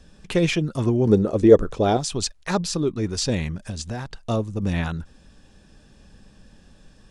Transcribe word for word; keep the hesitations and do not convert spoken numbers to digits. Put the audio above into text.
The education of the woman of the upper class was absolutely the same as that of the man.